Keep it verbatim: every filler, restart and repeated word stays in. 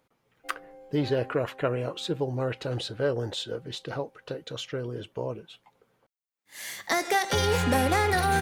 These aircraft carry out civil maritime surveillance service to help protect Australia's borders.